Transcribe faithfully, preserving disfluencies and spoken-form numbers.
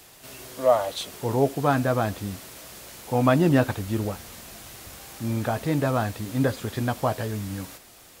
Lwaki? Olw'okuba ndaba nti omanye emyaka tegirwa ng'ate ndaba nti industry tennakwatayo nnyo.